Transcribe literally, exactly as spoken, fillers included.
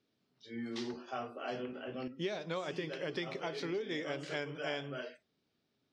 Do you have? I don't. I don't. Yeah. No. I think. I think absolutely. And and and. That,